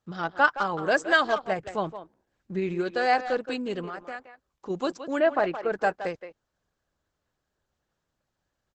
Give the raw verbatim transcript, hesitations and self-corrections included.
म्हाका आवडच ना हो प्लॅटफॉर्म. व्हिडिओ तयार करपी निर्मात्याक खूबच उणे फारीक करतात ते.